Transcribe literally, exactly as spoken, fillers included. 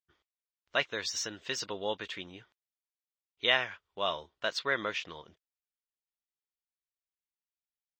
Like there's this invisible wall between you. Yeah, well, that's where emotional